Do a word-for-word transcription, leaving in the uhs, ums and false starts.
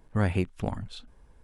or I hate Florence.